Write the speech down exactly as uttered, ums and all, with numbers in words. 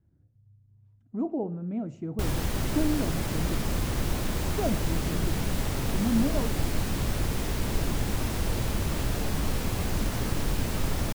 如果我们没有学会真人审理、现实审理，我们没有